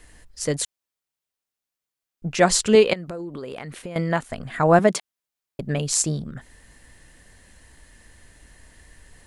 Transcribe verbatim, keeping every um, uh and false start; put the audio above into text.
said justly and boldly, and fear nothing, however terrible it may seem.